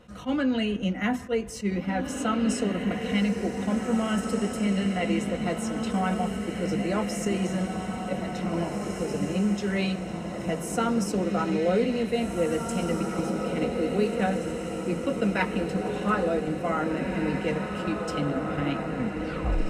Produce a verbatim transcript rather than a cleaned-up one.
Commonly in athletes who have some sort of mechanical compromise to the tendon, that is, they've had some time off because of the off-season, they've had time off because of an injury, they've had some sort of unloading event where the tendon becomes mechanically weaker, we put them back into a high-load environment and we get acute tendon pain.